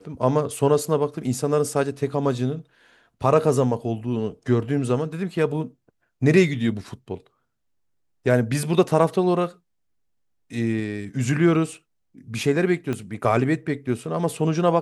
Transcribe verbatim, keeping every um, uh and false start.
Ama sonrasına baktım insanların sadece tek amacının para kazanmak olduğunu gördüğüm zaman dedim ki ya bu nereye gidiyor bu futbol? Yani biz burada taraftar olarak e, üzülüyoruz. Bir şeyler bekliyoruz. Bir galibiyet bekliyorsun ama sonucuna